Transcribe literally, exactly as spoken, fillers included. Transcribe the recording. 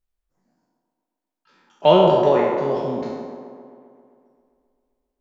Old Boy, todo junto.